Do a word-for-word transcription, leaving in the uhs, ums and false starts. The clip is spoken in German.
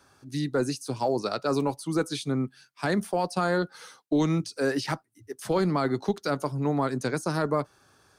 wie bei sich zu Hause. Er hat also noch zusätzlich einen Heimvorteil und äh, ich habe vorhin mal geguckt, einfach nur mal Interesse halber,